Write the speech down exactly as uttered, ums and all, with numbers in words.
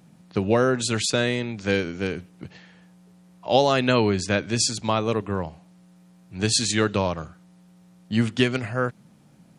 the words they're saying, the the all I know is that this is my little girl. And this is your daughter. You've given her